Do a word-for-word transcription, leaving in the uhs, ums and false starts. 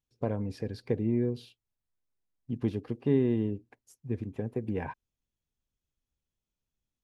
para mis seres queridos. Y pues yo creo que definitivamente viajar.